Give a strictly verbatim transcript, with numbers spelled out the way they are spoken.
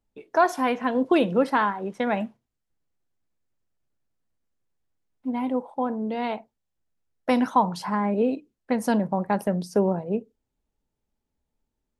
ก็ใช้ทั้งผู้หญิงผู้ชายใช่ไหมได้ทุกคนด้วยเป็นของใช้เป็นส่วนหนึ่งของการเสริมสวย